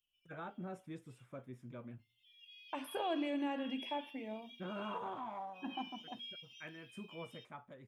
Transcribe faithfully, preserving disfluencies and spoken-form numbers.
Verraten hast, wirst du sofort wissen, glaub mir. Ach so, Leonardo DiCaprio. Ah, eine zu große Klappe.